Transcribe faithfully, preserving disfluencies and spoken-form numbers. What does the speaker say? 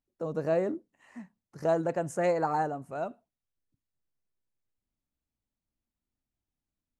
انت متخيل؟ تخيل ده كان سايق العالم، فاهم؟